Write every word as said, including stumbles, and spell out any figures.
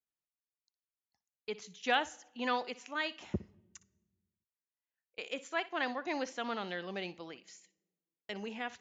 It's just, you know, it's like, it's like when I'm working with someone on their limiting beliefs, and we have